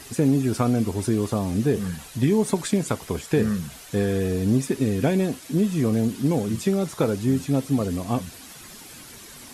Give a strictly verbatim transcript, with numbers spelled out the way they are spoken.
にせんにじゅうさんねんど補正予算案で、うん、利用促進策として、うんえー、にせんえー、来年にじゅうよねんのいちがつからじゅういちがつまでのあ